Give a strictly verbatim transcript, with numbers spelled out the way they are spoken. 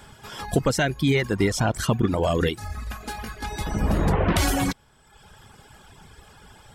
خو په سر کې د دې سات خبرونه واورئ.